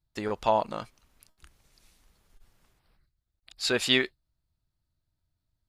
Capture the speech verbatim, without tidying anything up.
to your partner. So if you